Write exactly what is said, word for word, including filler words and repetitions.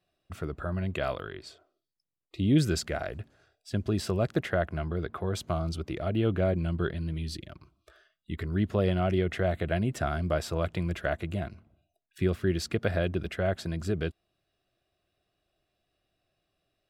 for the permanent galleries. To use this guide, simply select the track number that corresponds with the audio guide number in the museum. You can replay an audio track at any time by selecting the track again. Feel free to skip ahead to the tracks and exhibits